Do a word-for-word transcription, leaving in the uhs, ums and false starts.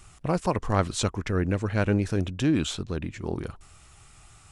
But I thought a private secretary never had anything to do, said Lady Julia.